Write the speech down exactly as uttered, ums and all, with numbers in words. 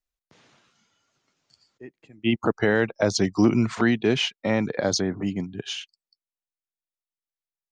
It can be prepared as a gluten-free dish and as a vegan dish.